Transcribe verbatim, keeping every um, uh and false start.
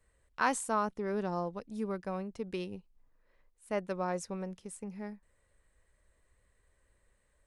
I saw through it all what you were going to be," said the wise woman, kissing her.